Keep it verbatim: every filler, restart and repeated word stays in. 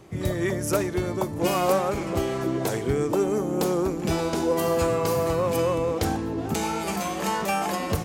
Biz ayrılık var, ayrılık var.